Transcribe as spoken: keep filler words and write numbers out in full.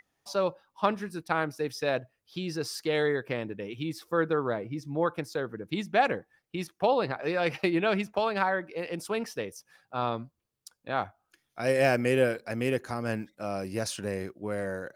Also, hundreds of times they've said he's a scarier candidate. He's further right. He's more conservative. He's better. He's polling, like, you know, he's polling higher in, in swing states. Um, yeah. I, I made a, I made a comment uh, yesterday where